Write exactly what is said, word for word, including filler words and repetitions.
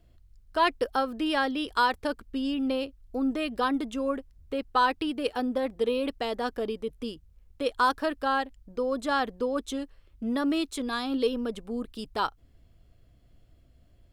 घट्ट अवधि आह्‌ली आर्थक पीड़ ने उं'दे गंढ जोड़ ते पार्टी दे अंदर दरेड़ पैदा करी दित्ती ते आखरकार दो ज्हार दो च नमें चुनाएं लेई मजबूर कीता।